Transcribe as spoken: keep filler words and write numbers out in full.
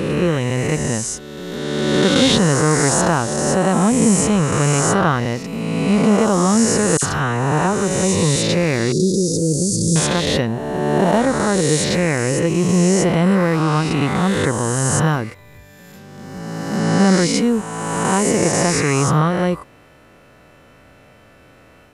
this. Overstuffed, so that one can sink when they sit on it. You can get a long service time without replacing this chair. Instruction. The better part of this chair is that you can use it anywhere you want to be comfortable and snug. Number two. Classic accessories Montlake